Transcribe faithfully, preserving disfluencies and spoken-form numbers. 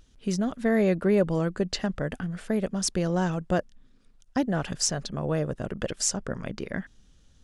He's not very agreeable or good-tempered. I'm afraid it must be allowed, but I'd not have sent him away without a bit of supper, my dear."